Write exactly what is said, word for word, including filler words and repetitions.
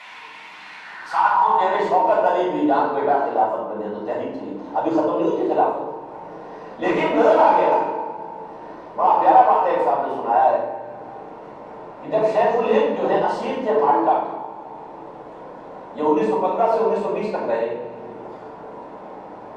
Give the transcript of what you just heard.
साथ में मेरे शौकत अली भी जान बेटा खिलाफत बने तो तहरीक थी, अभी खत्म नहीं हुई खिलाफत, लेकिन नजर आ गया। बड़ा प्यारा बात एक साहब ने सुनाया है कि जब शेखुल हिंद जो है असीर थे माल्टा, ये उन्नीस सौ पंद्रह से उन्नीस सौ बीस तक रहे,